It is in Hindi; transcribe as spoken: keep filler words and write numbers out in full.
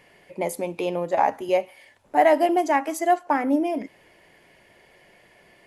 फिटनेस मेंटेन हो जाती है। पर अगर मैं जाके सिर्फ पानी में